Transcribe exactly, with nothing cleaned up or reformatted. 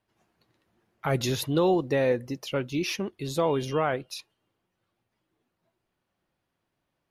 I just know that the tradition is always right.